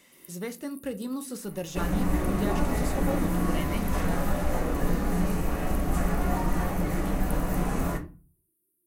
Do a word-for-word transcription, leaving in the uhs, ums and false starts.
Известен предимно със съдържание, подходящо за свободното време.